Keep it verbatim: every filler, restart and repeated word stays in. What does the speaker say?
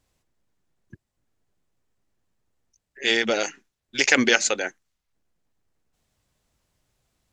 ايه بقى؟ ليه كان بيحصل يعني؟